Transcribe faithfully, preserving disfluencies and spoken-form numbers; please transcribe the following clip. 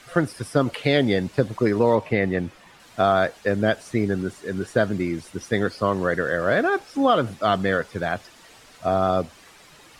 reference to some canyon, typically Laurel Canyon, uh, and that scene in this in the seventies, the singer-songwriter era, and that's a lot of uh, merit to that. Uh,